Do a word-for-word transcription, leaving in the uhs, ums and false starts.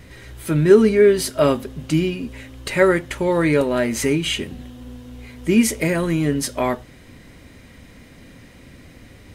Familiars of deterritorialization. These aliens are